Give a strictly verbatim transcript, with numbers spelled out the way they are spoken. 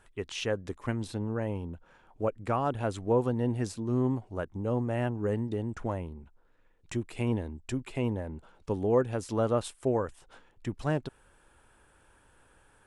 it shed the crimson rain. What God has woven in his loom, let no man rend in twain. To Canaan, to Canaan, the Lord has led us forth, to plant